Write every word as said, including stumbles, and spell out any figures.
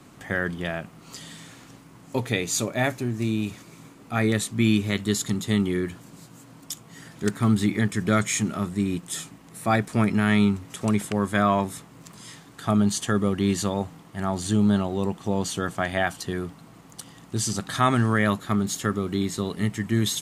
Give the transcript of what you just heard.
paired yet. Okay, so after the I S B had discontinued, there comes the introduction of the five point nine twenty-four valve Cummins turbo diesel, and I'll zoom in a little closer if I have to. This is a common rail Cummins turbo diesel introduced